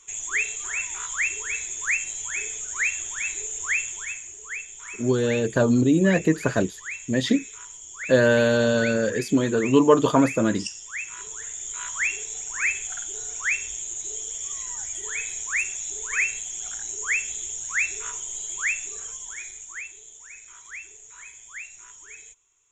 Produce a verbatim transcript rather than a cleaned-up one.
وتمرينه كتف خلفي. ماشي. آه اسمه ايه ده، دول برضو خمس تمارين.